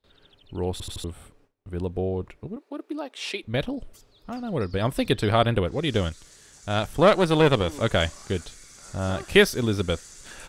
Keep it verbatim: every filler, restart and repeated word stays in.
raw sort of villa board. Would it be like sheet metal? I don't know what it'd be. I'm thinking too hard into it. What are you doing? Uh, flirt with Elizabeth. Okay, good. Uh, kiss Elizabeth.